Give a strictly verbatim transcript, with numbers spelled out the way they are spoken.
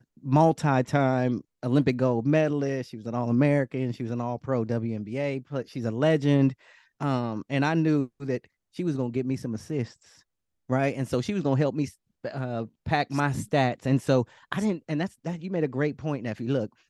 multi-time Olympic gold medalist. She was an All-American. She was an All-Pro W N B A. She's a legend. Um, and I knew that she was going to get me some assists, right? And so she was going to help me uh, pack my stats. And so I didn't, and that's that. You made a great point, nephew. Look,